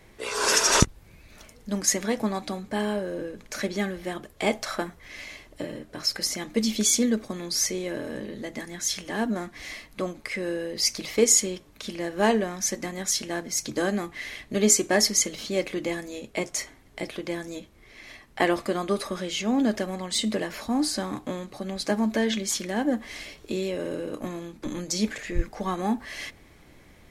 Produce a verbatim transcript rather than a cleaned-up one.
Donc c'est vrai qu'on n'entend pas euh, très bien le verbe être, euh, parce que c'est un peu difficile de prononcer euh, la dernière syllabe. Donc euh, ce qu'il fait, c'est qu'il avale hein, cette dernière syllabe, et ce qu'il donne, ne laissez pas ce selfie être le dernier, être, être le dernier. Alors que dans d'autres régions, notamment dans le sud de la France, hein, on prononce davantage les syllabes et euh, on, on dit plus couramment